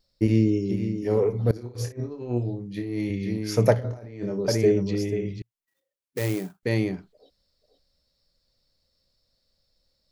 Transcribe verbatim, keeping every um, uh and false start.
E eu, mas eu gostei do, de Santa Catarina, gostei de Penha, Penha.